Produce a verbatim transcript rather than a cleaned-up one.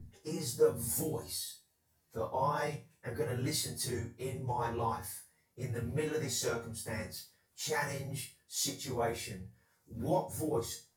is the voice that I am going to listen to in my life, in the middle of this circumstance, challenge, situation? What voice